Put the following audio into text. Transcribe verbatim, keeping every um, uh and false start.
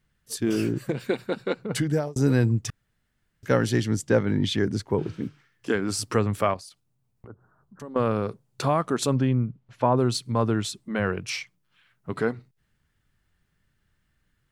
to two thousand ten conversation with Stefan, and he shared this quote with me. Okay, this is President Faust. From a talk or something, father's, mother's marriage. Okay?